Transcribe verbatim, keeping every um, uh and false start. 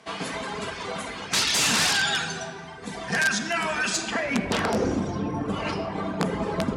There's no escape!